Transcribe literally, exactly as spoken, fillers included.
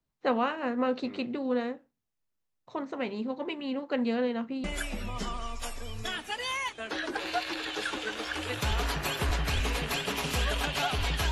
แต่ว่ามาคิดคิดดูนะคนสมัยนี้เขาก็ไม่มีลูกกันเยอะเลยนะพี่